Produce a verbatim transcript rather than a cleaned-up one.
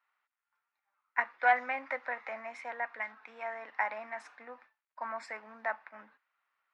Actualmente pertenece a la plantilla del Arenas Club como segunda punta.